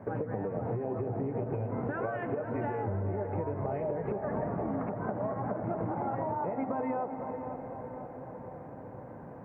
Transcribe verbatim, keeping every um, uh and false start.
Yeah, Jesse, you get that. Come on, Jesse. You're a kid in mind, aren't you? Anybody else?